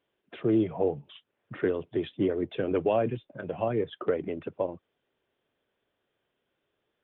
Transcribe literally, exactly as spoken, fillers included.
three holes drilled this year return the widest and the highest grade interval.